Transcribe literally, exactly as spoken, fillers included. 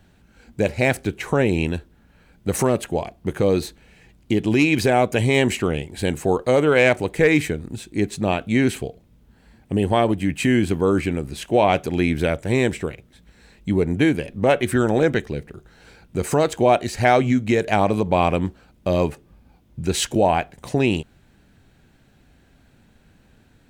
that have to train the front squat because it leaves out the hamstrings, and for other applications, it's not useful. I mean, why would you choose a version of the squat that leaves out the hamstrings? You wouldn't do that. But if you're an Olympic lifter, the front squat is how you get out of the bottom of the squat clean.